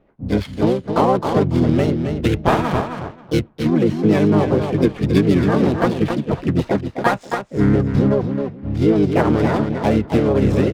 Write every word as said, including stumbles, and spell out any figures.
de son, entre guillemets, départ. Et tous les signalements reçus depuis deux mille vingt n'ont pas suffi pour qu'Ubisoft fasse le boulot. Guillaume Carmona a été théorisé